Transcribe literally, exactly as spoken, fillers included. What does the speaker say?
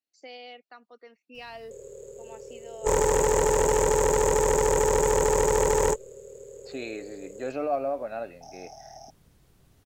ser tan potencial como ha sido. Sí, sí, sí. Yo eso lo hablaba con alguien, que